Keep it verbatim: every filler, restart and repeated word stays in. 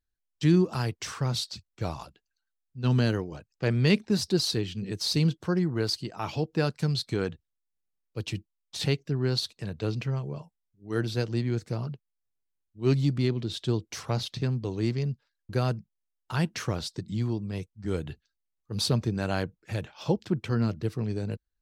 Do I trust God no matter what? If I make this decision, it seems pretty risky. I hope the outcome's good, but you take the risk and it doesn't turn out well. Where does that leave you with God? Will you be able to still trust him, believing, God, I trust that you will make good from something that I had hoped would turn out differently than it